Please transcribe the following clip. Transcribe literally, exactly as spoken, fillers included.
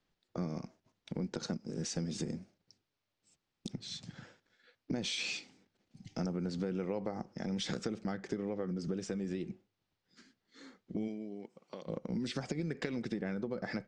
اه. وانت خم... سامي زين. ماشي. ماشي. انا بالنسبه لي الرابع يعني مش هختلف معاك كتير، الرابع بالنسبه لي سامي زين. ومش محتاجين نتكلم كتير يعني، دوبك احنا